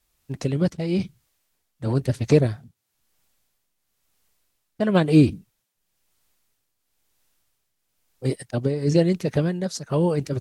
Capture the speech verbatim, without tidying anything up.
كلماتها ايه لو انت فاكرها؟ بتتكلم عن ايه؟ إيه- طب اذا انت كمان نفسك اهو انت